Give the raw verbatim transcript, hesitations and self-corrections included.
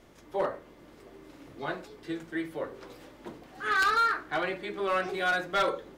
Four. One, two, three, four. Ah. How many people are on Tiana's boat?